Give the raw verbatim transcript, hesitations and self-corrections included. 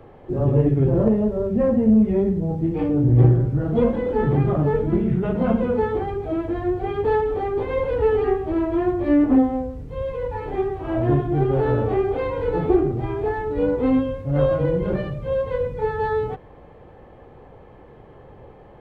Avec le terre vient dénouiller mon pic, je la vois, oui je la vois.